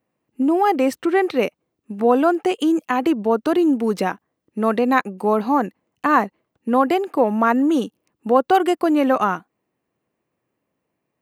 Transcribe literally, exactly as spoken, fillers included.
ᱱᱚᱶᱟ ᱨᱮᱥᱴᱩᱨᱮᱱᱴ ᱨᱮ ᱵᱚᱞᱚᱱ ᱛᱮ ᱤᱧ ᱟᱹᱰᱤ ᱵᱚᱛᱚᱨᱤᱧ ᱵᱩᱡᱷᱼᱟ ᱾ ᱱᱚᱸᱰᱮᱱᱟᱜ ᱜᱚᱲᱦᱚᱱ ᱟᱨ ᱱᱚᱸᱰᱮᱱ ᱠᱚ ᱢᱟᱹᱱᱢᱤ ᱵᱚᱛᱚᱨ ᱜᱮᱠᱚ ᱧᱮᱞᱚᱜᱼᱟ ᱾